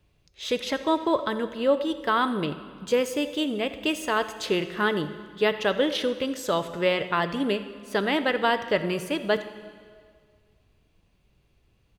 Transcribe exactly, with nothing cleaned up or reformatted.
शिक्षकों को अनुपयोगी काम में, जैसे कि नेट के साथ छेड़खानी या ट्रबलशूटिंग सॉफ़्टवेयर आदि में समय बर्बाद करने से बच